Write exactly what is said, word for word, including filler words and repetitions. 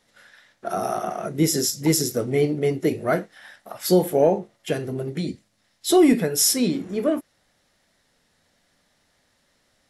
Uh, this is this is the main main thing, right? Uh, so for gentleman B, so you can see even